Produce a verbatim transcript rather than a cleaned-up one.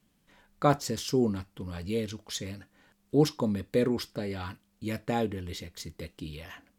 Katse suunnattuna Jeesukseen, uskomme perustajaan ja täydelliseksi tekijään.